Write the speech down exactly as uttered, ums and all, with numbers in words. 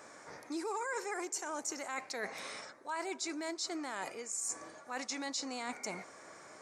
You are a very talented actor. Why did you mention that? Is why did you mention the acting?